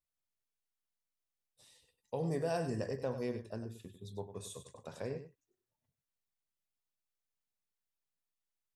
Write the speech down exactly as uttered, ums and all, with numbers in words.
امي بقى اللي لقيتها وهي بتقلب في الفيسبوك بالصدفه، تخيل.